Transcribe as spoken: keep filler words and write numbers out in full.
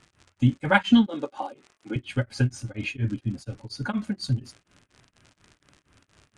The irrational number pi, which represents the ratio between a circle's circumference and its